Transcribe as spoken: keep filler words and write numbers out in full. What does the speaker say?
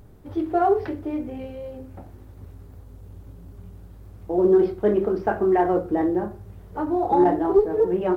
Petit pas où c'était des... Oh non, ils se prenaient comme ça, comme l'aéroplane, là. Ah bon, en couple? Oui, en